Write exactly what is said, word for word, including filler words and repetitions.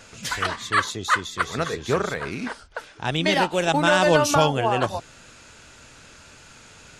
Sí, sí, sí, sí, sí. Bueno, ¿de sí, qué sí, os reís? A mí Mira, me recuerda más a Bolsón, el de los...